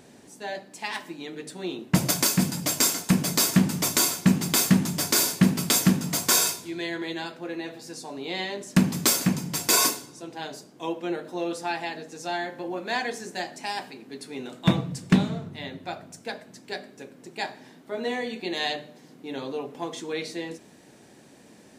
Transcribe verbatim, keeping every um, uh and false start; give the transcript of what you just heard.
It's that taffy in between. You may or may not put an emphasis on the ends. Sometimes open or close hi-hat is desired, but what matters is that taffy between the um and from there you can add, you know, little punctuations.